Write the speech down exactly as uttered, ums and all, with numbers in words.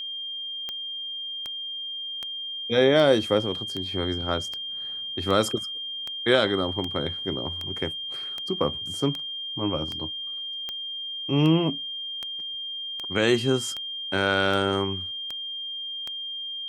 Ja, ja, ich weiß aber trotzdem nicht mehr, wie sie heißt. Ich weiß ganz. Ja, genau, Pompeii, genau. Okay. Super. Siehst du? Man weiß es noch. Hm, welches, ähm,